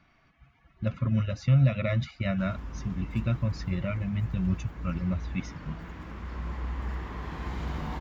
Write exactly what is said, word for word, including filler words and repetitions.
La formulación lagrangiana simplifica considerablemente muchos problemas físicos.